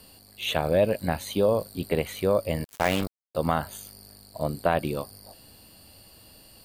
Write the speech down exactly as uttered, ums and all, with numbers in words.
Javert nació y creció en Saint Thomas, Ontario.